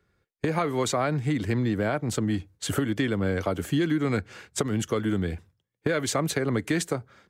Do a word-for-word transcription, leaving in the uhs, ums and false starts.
Her har vi vores egen helt hemmelige verden, som vi selvfølgelig deler med Radio fire-lytterne, som ønsker at lytte med. Her har vi samtaler med gæster,